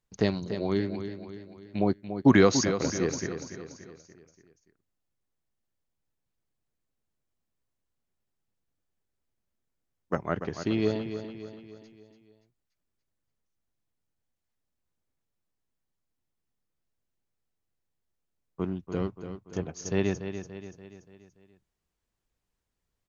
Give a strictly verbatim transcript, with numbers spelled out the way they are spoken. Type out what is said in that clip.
muy, muy, muy, muy curioso, por así decirlo. Vamos a ver qué sigue. Bulldog de la serie.